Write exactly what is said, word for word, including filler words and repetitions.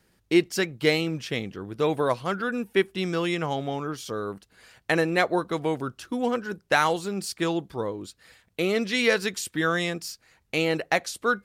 It's a game changer with over one hundred fifty million homeowners served and a network of over two hundred thousand skilled pros. Angie has experience and expert